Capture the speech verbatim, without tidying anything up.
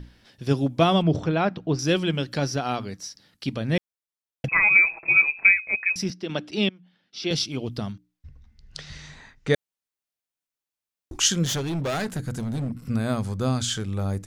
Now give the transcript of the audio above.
ורובם המוחלט עוזב למרכז הארץ, כי בנגב סיסטם מתאים שישאיר אותם. כשנשארים בהייטק, אתם יודעים, תנאי העבודה של ההייטק